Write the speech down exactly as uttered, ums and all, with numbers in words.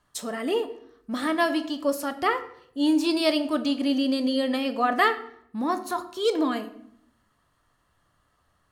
छोराले मानविकीको सट्टा इन्जिनियरिङको डिग्री लिने निर्णय गर्दा म चकित भएँ।